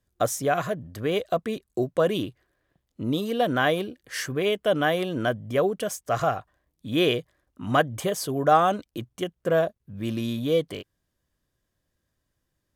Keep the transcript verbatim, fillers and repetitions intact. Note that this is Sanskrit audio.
अस्याः द्वे अपि उपरि नीलनैल् श्वेतनैल् नद्यौ च स्तः, ये मध्यसूडान् इत्यत्र विलीयेते।